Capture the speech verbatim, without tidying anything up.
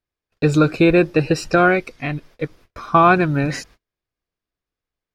is located the historic and eponymous